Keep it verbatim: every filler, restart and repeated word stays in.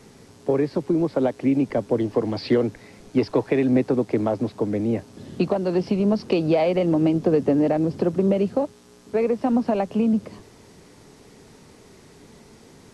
Por eso fuimos a la clínica, por información y escoger el método que más nos convenía. Y cuando decidimos que ya era el momento de tener a nuestro primer hijo, regresamos a la clínica.